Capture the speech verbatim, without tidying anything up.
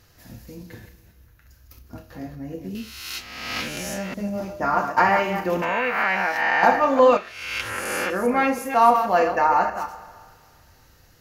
I think. Okay, maybe. Anything like that. I don't know if I have a look through my stuff like that.